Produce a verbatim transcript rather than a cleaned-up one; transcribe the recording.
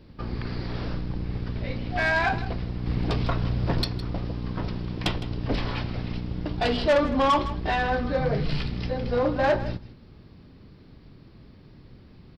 I showed Mom and uh, and all that.